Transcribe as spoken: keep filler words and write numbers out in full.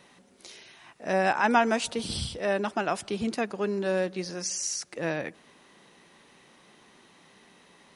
Äh, einmal möchte ich äh, nochmal auf die Hintergründe dieses äh,